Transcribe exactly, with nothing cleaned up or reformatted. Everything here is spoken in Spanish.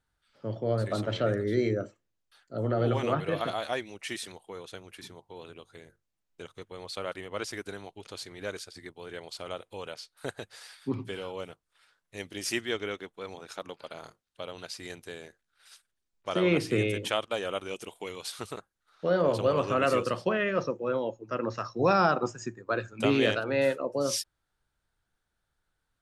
Son juegos de Sí, son muy pantallas lindos. divididas. ¿Alguna vez Uh, lo bueno, jugaste pero ese? ha- ha- hay muchísimos juegos, hay muchísimos juegos de los que, de los que podemos hablar. Y me parece que tenemos gustos similares, así que podríamos hablar horas. Pero bueno, en principio creo que podemos dejarlo para, para una siguiente, para una Sí, siguiente sí. charla y hablar de otros juegos. Porque Podemos, somos los podemos dos hablar de otros viciosos. juegos o podemos juntarnos a jugar. No sé si te parece un día También. también. O podemos